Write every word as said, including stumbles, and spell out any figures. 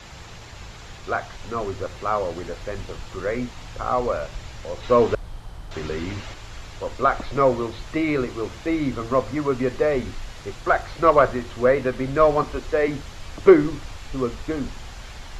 Black snow is a flower with a sense of great power, or so they believe. But black snow will steal, it will thieve, and rob you of your day. If black snow has its way, there'd be no one to say boo to a goose.